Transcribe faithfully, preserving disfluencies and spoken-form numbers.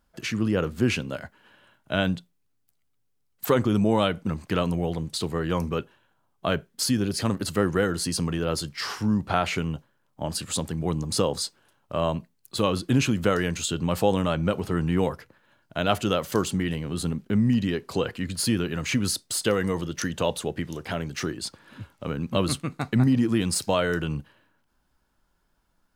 she really had a vision there. And frankly, the more I you know, get out in the world, I'm still very young, but I see that it's kind of, it's very rare to see somebody that has a true passion, honestly, for something more than themselves. Um, so I was initially very interested, and my father and I met with her in New York. And after that first meeting, it was an immediate click. You could see that, you know, she was staring over the treetops while people are counting the trees. I mean, I was immediately inspired, and